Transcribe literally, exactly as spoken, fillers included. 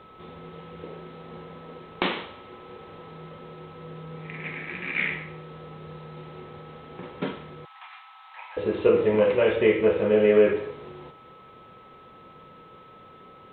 This is something that most people are familiar with.